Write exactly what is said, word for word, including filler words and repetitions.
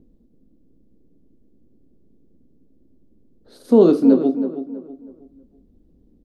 そうですね、僕、